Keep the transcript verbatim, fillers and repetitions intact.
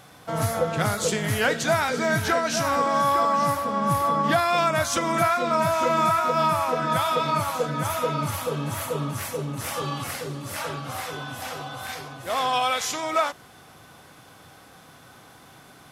کسی یک لحظه جاشو یا رسول الله یا رسول الله